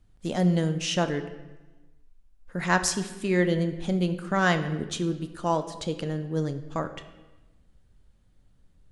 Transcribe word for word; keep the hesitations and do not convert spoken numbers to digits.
The unknown shuddered. Perhaps he feared an impending crime in which he would be called to take an unwilling part.